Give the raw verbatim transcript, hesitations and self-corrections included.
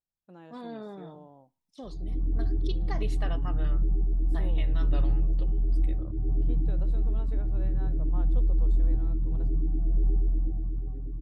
くなりやすいんですうん。よ。そうですね。なんか切ったりしたら多分大変なんそう。だろうと思うんですけど。きっと私の友達がそれなんかまあちょっと年上の友達